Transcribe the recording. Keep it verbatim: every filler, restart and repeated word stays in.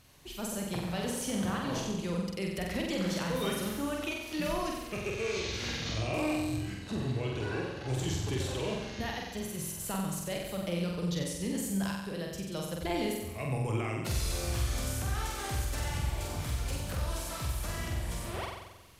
Ich was dagegen, weil das ist hier ein Radiostudio und äh, da könnt ihr nicht einfach so. Nun geht's los. Ah, guck mal da. Was ist das da? Na, das ist Summer's Back von A-Lock und Jesslyn. Das ist ein aktueller Titel aus der Playlist. Ah, mach mal lang.